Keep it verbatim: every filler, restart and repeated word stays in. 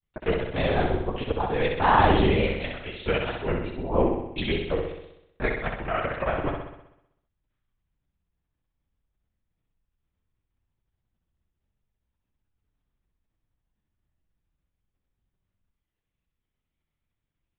Per dare un poquito más de detalle, esto es más cuántico y listo. Rectangular, rectangular.